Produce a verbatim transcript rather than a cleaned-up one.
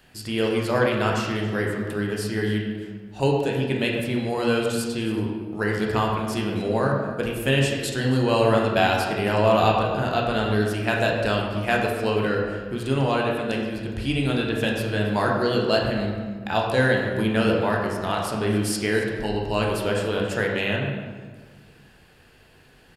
Steele, he's already not shooting great from three this year. You'd hope that he could make a few more of those just to raise the confidence even more, but he finished extremely well around the basket. He had a lot of up and, up and unders. He had that dunk. He had the floater. He was doing a lot of different things. He was competing on the defensive end. Mark really let him out there, and we know that Mark is not somebody who's scared to pull the plug, especially on Trey Mann.